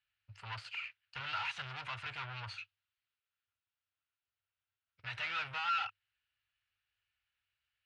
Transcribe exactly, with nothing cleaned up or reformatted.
في مصر، تمنى احسن هجوم في افريقيا هجوم مصر. محتاج لك بقى